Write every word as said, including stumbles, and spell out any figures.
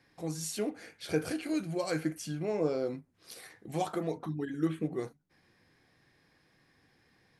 Transition, je serais très curieux de voir effectivement, heu, voir comment comment ils le font, quoi.